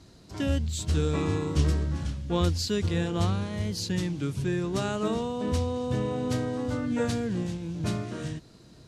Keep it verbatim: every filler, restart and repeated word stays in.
Stood still. Once again I seem to feel that old yearning.